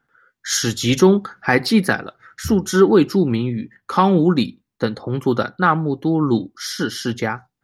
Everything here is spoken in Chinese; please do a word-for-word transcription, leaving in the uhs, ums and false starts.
史籍中还记载了数支未著名于康武理等同族的纳木都鲁氏世家。